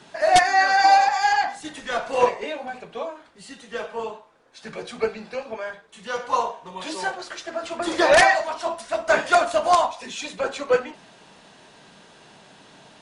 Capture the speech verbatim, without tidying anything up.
Ici, tu viens pas. Hé, Romain, calme-toi. Ici, tu viens pas. Je t'ai battu au badminton, Romain. Tu viens pas dans ma chambre. Tu sais parce que je t'ai battu au badminton. Tu viens pas dans ma chambre, tu fermes ta gueule, ça va. Je t'ai juste battu au badminton.